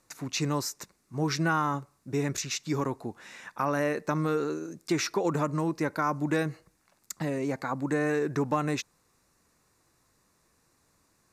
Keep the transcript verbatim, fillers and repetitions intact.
tvou činnost možná během příštího roku, ale tam těžko odhadnout, jaká bude, jaká bude doba, než